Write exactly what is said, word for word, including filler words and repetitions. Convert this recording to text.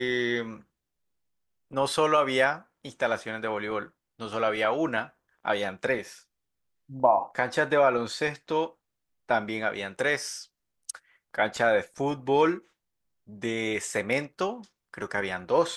eh, no solo había instalaciones de voleibol, no solo había una, habían tres. Va. Canchas de baloncesto también habían tres. Cancha de fútbol de cemento, creo que habían dos.